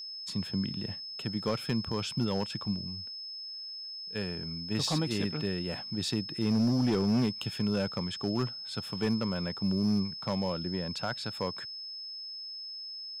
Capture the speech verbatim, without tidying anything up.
sin familie, kan vi godt finde på at smide over til kommunen. Øh, hvis, et, øh, ja, hvis et, en umulig unge ikke kan finde ud af at komme i skole, så forventer man, at kommunen kommer og leverer en taxa for at